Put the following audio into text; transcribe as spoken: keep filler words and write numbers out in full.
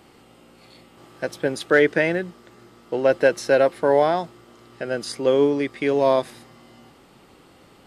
That's been spray painted. We'll let that set up for a while and then slowly peel off